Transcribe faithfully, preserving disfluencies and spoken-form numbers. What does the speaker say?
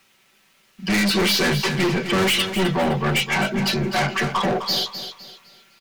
These were said to be the first revolvers patented after Colts.